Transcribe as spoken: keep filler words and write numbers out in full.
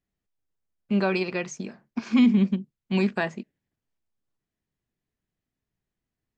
Gabriel García. Muy fácil.